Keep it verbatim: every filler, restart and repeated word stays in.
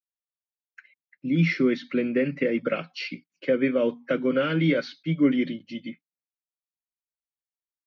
Liscio e splendente ai bracci, che aveva ottagonali a spigoli rigidi.